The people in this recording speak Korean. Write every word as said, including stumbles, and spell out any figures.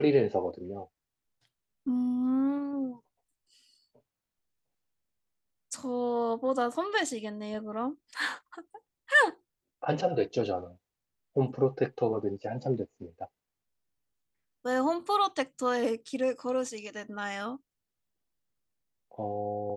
프리랜서거든요. 음, 저보다 선배시겠네요, 그럼? 한참 됐죠, 저는. 홈 프로텍터가 된 지 한참 됐습니다. 왜 홈프로텍터의 길을 걸으시게 됐나요? 어,